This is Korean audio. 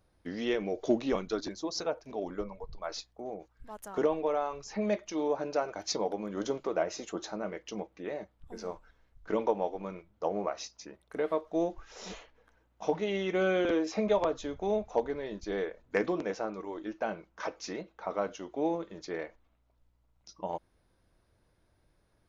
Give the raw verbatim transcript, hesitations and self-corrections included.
위에 뭐 고기 얹어진 소스 같은 거 올려놓은 것도 맛있고 맞아. 그런 거랑 생맥주 한 잔 같이 먹으면 요즘 또 날씨 좋잖아 맥주 먹기에 그래서 어. 그런 거 먹으면 너무 맛있지. 그래갖고 거기를 생겨가지고 거기는 이제 내돈내산으로 일단 갔지. 가가지고 이제 어